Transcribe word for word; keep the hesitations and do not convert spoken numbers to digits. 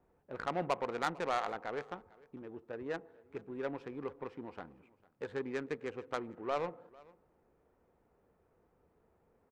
El jamón va por delante, va a la cabeza, y me gustaría que pudiéramos seguir los próximos años. Es evidente que eso está vinculado